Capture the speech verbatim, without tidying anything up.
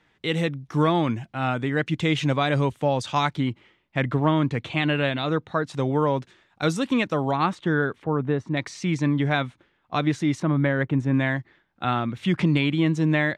it had grown. Uh, the reputation of Idaho Falls hockey had grown to Canada and other parts of the world. I was looking at the roster for this next season. You have obviously some Americans in there, um, a few Canadians in there.